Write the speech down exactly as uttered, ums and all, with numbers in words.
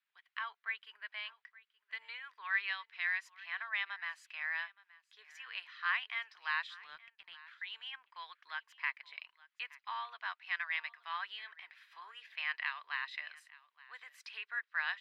without breaking the bank, the new L'Oreal Paris Panorama Mascara gives you a high-end lash look in a premium gold luxe packaging. It's all about panoramic volume and fully fanned out lashes. With its tapered brush